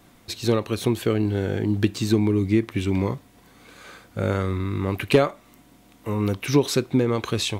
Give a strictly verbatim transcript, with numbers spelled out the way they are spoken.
Parce qu'ils ont l'impression de faire une, une bêtise homologuée, plus ou moins. Euh, en tout cas, on a toujours cette même impression.